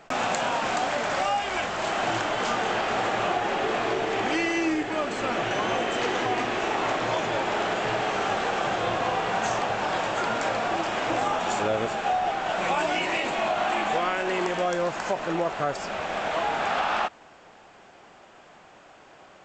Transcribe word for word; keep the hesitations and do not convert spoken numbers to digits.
Fucking workhorse.